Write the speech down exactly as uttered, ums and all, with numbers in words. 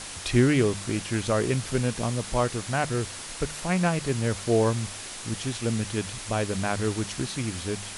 Material creatures are infinite on the part of matter, but finite in their form, which is limited by the matter which receives it.